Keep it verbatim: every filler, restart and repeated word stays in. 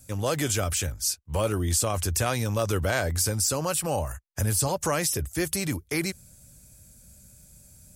luggage options, buttery soft Italian leather bags, and so much more. And it's all priced at fifty to eighty